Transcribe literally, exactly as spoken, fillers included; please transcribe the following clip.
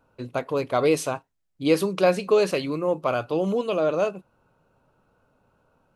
el taco de cabeza, y es un clásico desayuno para todo mundo, la verdad.